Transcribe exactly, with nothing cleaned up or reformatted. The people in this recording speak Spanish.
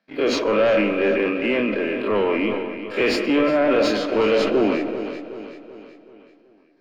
Escolar Independiente de Troy gestiona las escuelas públicas.